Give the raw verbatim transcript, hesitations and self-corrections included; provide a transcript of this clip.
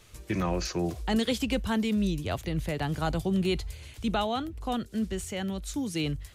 Genau so. Eine richtige Pandemie, die auf den Feldern gerade rumgeht. Die Bauern konnten bisher nur zusehen.